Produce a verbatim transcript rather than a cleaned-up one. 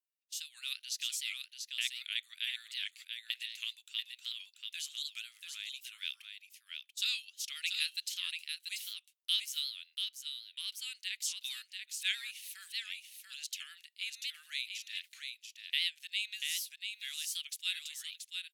So we're not discussing, so we're not discussing agro, agro, agro-tech, agro, and then combo, combo, and then combo, combo. There's a little bit of variety throughout. Variety throughout. So, starting so, at the top, starting at the top, Abzan, Abzan, Abzan decks are decks very firmly, very firmly what is termed a mid-range deck. Range deck. And the name is and the name fairly self-explanatory.